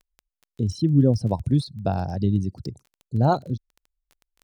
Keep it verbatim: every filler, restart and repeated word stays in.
Et si vous voulez en savoir plus, bah allez les écouter. Là,